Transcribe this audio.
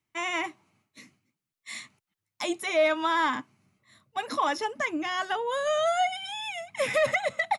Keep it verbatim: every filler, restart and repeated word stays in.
แอ ไอ้เจมส์อะ มันขอฉันแต่งงานแล้วเว้ย